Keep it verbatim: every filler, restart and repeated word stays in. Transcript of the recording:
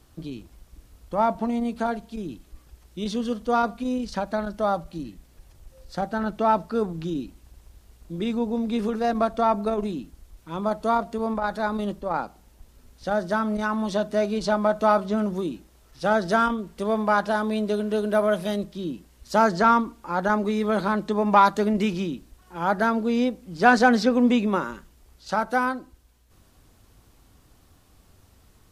तो आप पुणे निखाड़ की इस उजुर तो आपकी साताना तो आपकी साताना तो आप कब गी बीगु गुमगी फुड़वे बा तो आप गौड़ी आंबा तो आप तुम बाटा अमीन तो आप सास जाम न्यामु सत्यागी सांबा तो आप जन हुई सास जाम तुम बाटा अमीन दगन दगन डबल फैन की सास जाम आदम को इबर खान तुम बाटा गंदगी आदम को इब जासान सुकुन बिगमा सातान